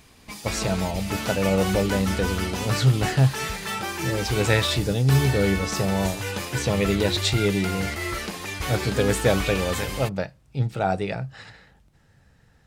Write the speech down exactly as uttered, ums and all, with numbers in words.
possiamo buttare l'oro bollente su, sul, eh, sull'esercito nemico, e possiamo, possiamo avere gli arcieri e tutte queste altre cose. Vabbè, in pratica